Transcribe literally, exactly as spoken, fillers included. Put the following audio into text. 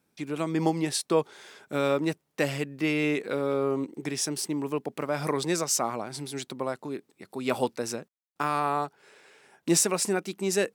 Kdo tam mimo město mě tehdy, když jsem s ním mluvil poprvé, hrozně zasáhla. Já si myslím, že to byla jako, jako jeho teze. A mně se vlastně na té knize